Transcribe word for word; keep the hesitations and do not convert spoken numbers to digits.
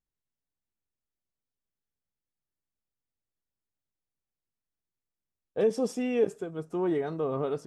Eso sí, este, me estuvo llegando ahora sí